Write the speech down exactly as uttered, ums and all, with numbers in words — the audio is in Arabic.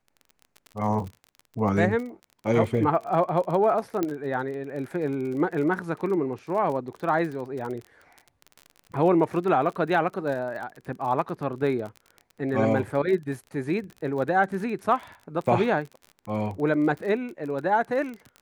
اه. وبعدين. فاهم؟ ايوه هو فاهم. ما هو هو هو اصلا يعني الف- الم- المغزى كله من المشروع، هو الدكتور عايز يوص- يعني هو المفروض العلاقه دي علاقه آه، تبقى علاقه طرديه، ان لما اه. الفوائد تز- تزيد الودائع تزيد، صح؟ ده صح. الطبيعي. اه. ولما تقل الودائع تقل.